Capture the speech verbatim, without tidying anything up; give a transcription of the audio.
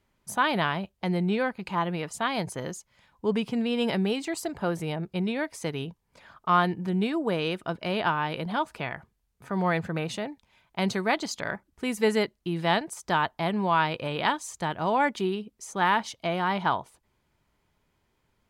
Sinai and the New York Academy of Sciences will be convening a major symposium in New York City on the new wave of A I in healthcare. For more information and to register, please visit events.nyas.org slash AI health.